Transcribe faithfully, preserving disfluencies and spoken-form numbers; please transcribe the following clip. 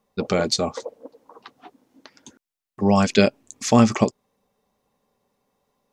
the birds off. Arrived at five o'clock.